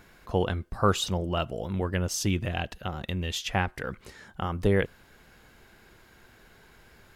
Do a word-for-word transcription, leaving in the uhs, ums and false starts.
and personal level, and we're going to see that uh, in this chapter. Um, there,